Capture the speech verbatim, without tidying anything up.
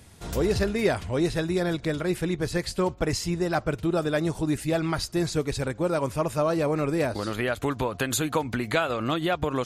Hoy es el día, hoy es el día en el que el rey Felipe sexto preside la apertura del año judicial más tenso que se recuerda. Gonzalo Zavalla, buenos días. Buenos días, Pulpo. Tenso y complicado, no ya por los